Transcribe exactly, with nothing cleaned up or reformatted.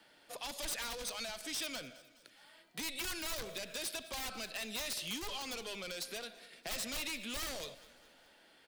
office hours on our fishermen. Did you know that this department, and yes, you, Honorable Minister, has made it law